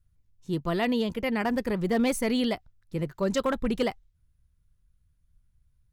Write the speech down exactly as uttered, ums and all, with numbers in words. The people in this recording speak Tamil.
இப்பல்லாம் நீ என்கிட்ட நடந்துக்கிற விதமே சரியில்ல. எனக்கு கொஞ்சம் கூட பிடிக்கல.